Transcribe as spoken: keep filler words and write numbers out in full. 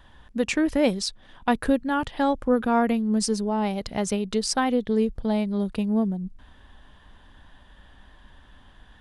The truth is, I could not help regarding Missus Wyatt as a decidedly plain-looking woman.